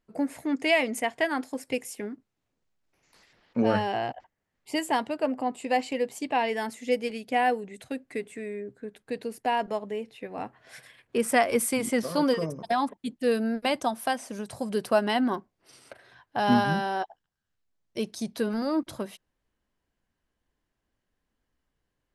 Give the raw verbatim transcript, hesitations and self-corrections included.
Confronté à une certaine introspection. Ouais. Heu, tu sais, c'est un peu comme quand tu vas chez le psy parler d'un sujet délicat ou du truc que tu que t que tu oses pas aborder, tu vois? Et ça et c'est ce sont des D'accord. expériences qui te mettent en face, je trouve, de toi-même, Mmh mh. heu et qui te montrent fi